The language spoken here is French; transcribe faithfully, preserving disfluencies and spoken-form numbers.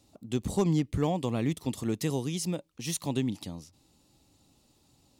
de premier plan dans la lutte contre le terrorisme jusqu'en deux mille quinze.